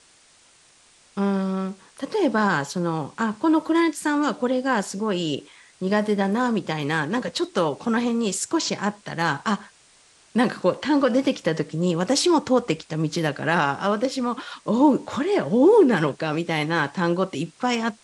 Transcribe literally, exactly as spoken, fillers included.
うーん、例えば、その、あ、このクライアントさんはこれがすごい苦手だなみたいな、なんかちょっとこの辺に少しあったら、あ、なんかこう単語出てきた時に私も通ってきた道だから、あ、私も、おう、これ、おうなのかみたいな単語っていっぱいあっ